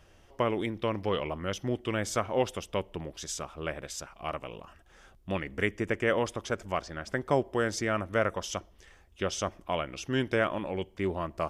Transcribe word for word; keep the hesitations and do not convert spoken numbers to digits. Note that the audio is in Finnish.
Shoppailuintoon voi olla myös muuttuneissa ostostottumuksissa, lehdessä arvellaan. Moni britti tekee ostokset varsinaisten kauppojen sijaan verkossa, jossa alennusmyyntejä on ollut tiuhanta